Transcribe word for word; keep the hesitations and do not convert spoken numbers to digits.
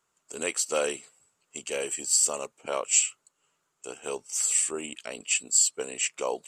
The next day he gave his son a pouch that held three ancient Spanish gold